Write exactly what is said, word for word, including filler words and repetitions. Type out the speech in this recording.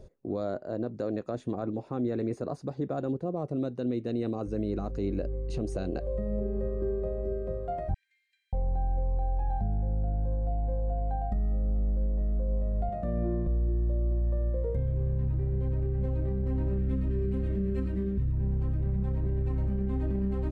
ونبدأ النقاش مع المحامية لميس الأصبحي بعد متابعة المادة الميدانية مع الزميل عقيل شمسان.